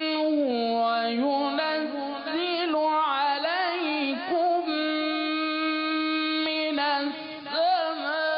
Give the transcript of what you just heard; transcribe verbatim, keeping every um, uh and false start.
وينزل عليكم